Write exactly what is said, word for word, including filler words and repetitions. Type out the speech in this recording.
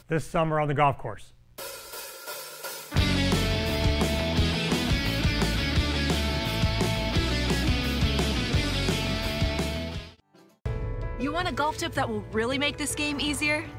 this summer on the golf course. You want a golf tip that will really make this game easier?